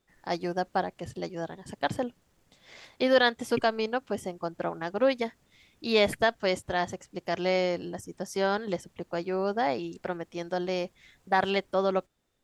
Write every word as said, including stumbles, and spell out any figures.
ayuda para que se le ayudaran a sacárselo. Y durante su camino, pues encontró una grulla. Y esta, pues tras explicarle la situación, le suplicó ayuda y prometiéndole darle todo lo